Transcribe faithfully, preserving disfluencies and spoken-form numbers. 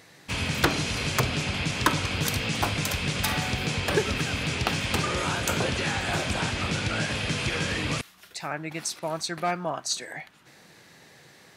Time to get sponsored by Monster.